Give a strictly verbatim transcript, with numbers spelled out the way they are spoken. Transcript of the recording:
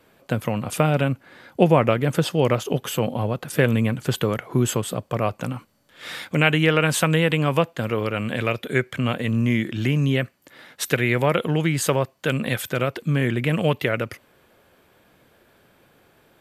från affären och vardagen försvåras också av att fällningen förstör hushållsapparaterna. Och när det gäller en sanering av vattenrören eller att öppna en ny linje strävar Lovisa Vatten efter att möjligen åtgärda